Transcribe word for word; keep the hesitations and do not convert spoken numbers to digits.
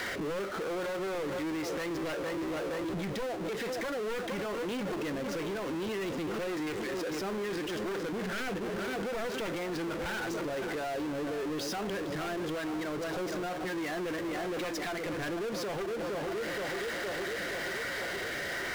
work or whatever, or do these things, but then, but then you don't, if it's going to work, you don't need the gimmicks. Like, you don't need anything crazy. If it's, some years it just works. Like, we've had, we've had good All-Star games in the past. Like, uh, you know, there, there's some times when, you know, it's close enough near the end, and at the end it gets kind of competitive. So, so, so, so, so, so, so